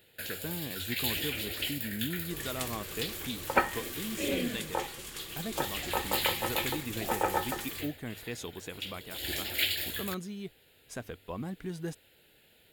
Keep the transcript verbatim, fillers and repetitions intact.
Achetant, S V Contrat vous a coûté des milliers de dollars en frais, puis pas une seule d'intérêt. Avec la banque Q, vous obtenez des intérêts élevés et aucun frais sur vos services bancaires courants. Autrement dit, ça fait pas mal plus de...